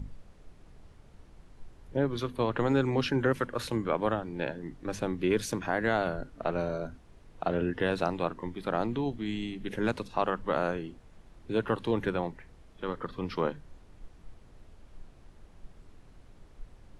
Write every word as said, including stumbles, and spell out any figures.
ايوه بالظبط، هو كمان الموشن جرافيك اصلا بيبقى عباره عن يعني مثلا بيرسم حاجه على على الجهاز عنده، على الكمبيوتر عنده، وبي- بيخليها تتحرك بقى ي- زي كرتون كده، ممكن شبه كرتون شويه.